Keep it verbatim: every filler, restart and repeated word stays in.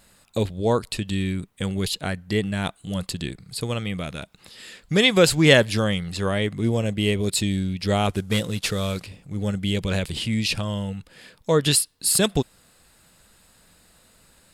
of work to do in which I did not want to do. So what I mean by that, many of us, we have dreams, right? We want to be able to drive the Bentley truck. We want to be able to have a huge home, or just simple